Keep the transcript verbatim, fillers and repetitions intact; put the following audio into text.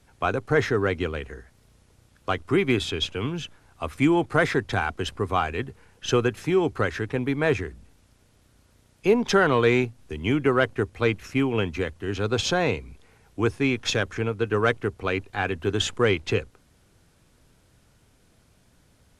by the pressure regulator. Like previous systems, a fuel pressure tap is provided so that fuel pressure can be measured. Internally, the new director plate fuel injectors are the same, with the exception of the director plate added to the spray tip.